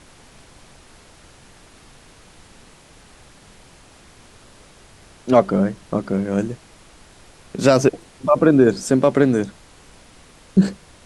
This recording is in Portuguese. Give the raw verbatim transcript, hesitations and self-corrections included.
Ok, ok, olha. Já sei. Sempre a aprender, sempre a aprender.